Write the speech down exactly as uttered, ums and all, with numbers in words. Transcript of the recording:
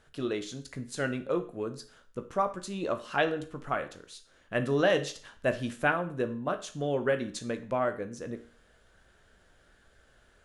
Regulations concerning oak woods the property of Highland proprietors, and alleged that he found them much more ready to make bargains and